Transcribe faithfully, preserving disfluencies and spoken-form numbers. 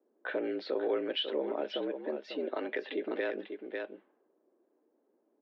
können sowohl mit Strom als auch mit Benzin angetrieben werden.